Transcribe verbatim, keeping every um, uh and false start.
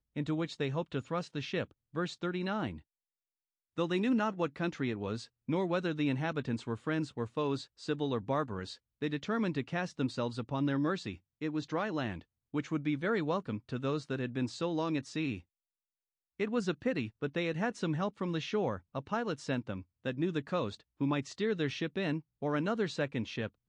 into which they hoped to thrust the ship. Verse thirty-nine. Though they knew not what country it was, nor whether the inhabitants were friends or foes, civil or barbarous, they determined to cast themselves upon their mercy. It was dry land, which would be very welcome to those that had been so long at sea. It was a pity, but they had had some help from the shore. A pilot sent them, that knew the coast, who might steer their ship in, or another second ship,